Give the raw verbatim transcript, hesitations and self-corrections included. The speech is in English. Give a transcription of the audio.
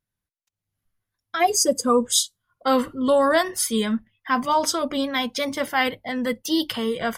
Isotopes of lawrencium have also been identified in the decay of